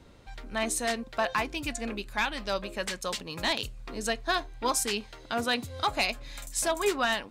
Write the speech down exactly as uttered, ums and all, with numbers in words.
And I said, but I think it's going to be crowded though because it's opening night. He's like, huh, we'll see. I was like, okay. So we went.